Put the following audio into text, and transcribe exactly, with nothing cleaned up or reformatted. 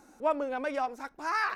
ว่ามึงอะไม่ยอมซักผ้า